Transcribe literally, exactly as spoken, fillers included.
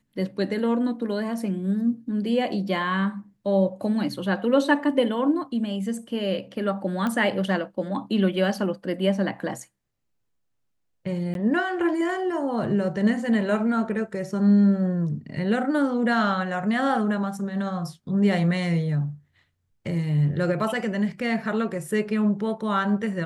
Después del horno, tú lo dejas en un, un día y ya, o ¿cómo es? O sea, tú lo sacas del horno y me dices que, que lo acomodas ahí, o sea, lo acomodas y lo llevas a los tres días a la clase. Eh, no, en realidad lo, lo tenés en el horno, creo que son, el horno dura, la horneada dura más o menos un día y medio. Eh, lo que pasa es que tenés que dejarlo que seque un poco antes de